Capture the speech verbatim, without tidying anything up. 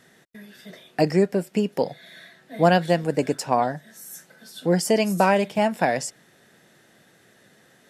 A group of people, one of them with a guitar, were sitting by the campfire.